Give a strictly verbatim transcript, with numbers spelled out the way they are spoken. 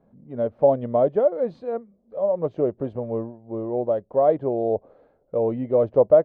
you know, find your mojo. As um, I'm not sure if Brisbane were, were all that great or or you guys dropped back.